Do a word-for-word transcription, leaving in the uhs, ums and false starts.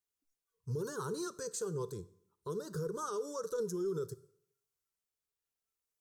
મને આની અપેક્ષા નહોતી. અમે ઘરમાં આવું વર્તન જોયું નથી.